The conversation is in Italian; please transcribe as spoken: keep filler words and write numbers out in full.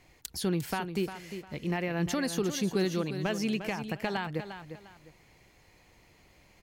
Sono infatti, Sono infatti in area arancione solo cinque regioni: Basilicata, Calabria,